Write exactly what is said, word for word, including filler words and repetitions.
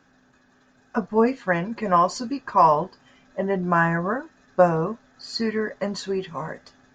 A boyfriend can also be called an admirer, beau, suitor and sweetheart.